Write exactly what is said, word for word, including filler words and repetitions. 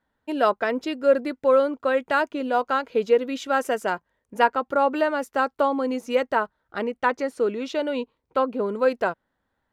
लोकांची गर्दी पळोवन कळटा की लोकांक हेजेर विश्वास आसा जाका प्रोब्लम आसता तो मनीस येता आनी ताचें सोल्युशनूय तो घेवन वयता.